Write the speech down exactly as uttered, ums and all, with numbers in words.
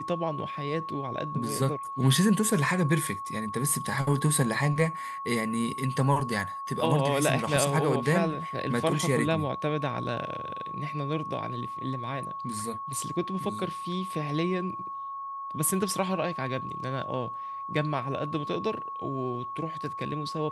طبعا وحياته على قد ما يقدر. بالظبط، ومش لازم توصل لحاجه بيرفكت يعني، انت بس بتحاول توصل لحاجه يعني انت مرضي عنها، تبقى مرضي اه اه بحيث لا ان لو احنا حصل حاجه هو قدام فعلا احنا ما الفرحة تقولش يا كلها ريتني. معتمدة على ان احنا نرضى عن اللي, اللي معانا. بس بالظبط. اللي كنت بفكر بالظبط. فيه فعليا، بس انت بصراحة رأيك عجبني ان انا اه جمع على قد ما تقدر وتروحوا تتكلموا سوا